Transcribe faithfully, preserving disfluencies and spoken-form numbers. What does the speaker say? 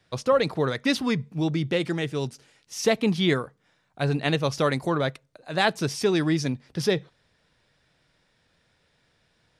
a starting quarterback. This will be, will be Baker Mayfield's second year as an N F L starting quarterback. That's a silly reason to say,